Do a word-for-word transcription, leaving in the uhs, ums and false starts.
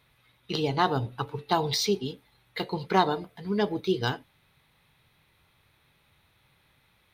I li anàvem a portar un ciri que compràvem en una botiga